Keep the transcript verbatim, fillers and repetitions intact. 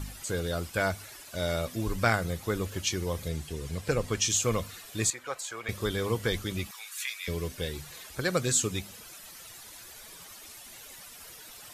realtà uh, urbane, quello che ci ruota intorno. Però poi ci sono le situazioni, quelle europee, quindi i confini europei. Parliamo adesso di